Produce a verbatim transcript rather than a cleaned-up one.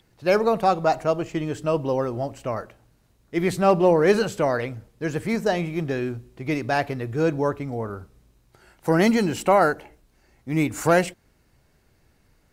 Today we're going to talk about troubleshooting a snowblower that won't start. If your snowblower isn't starting, there's a few things you can do to get it back into good working order. For an engine to start, you need fresh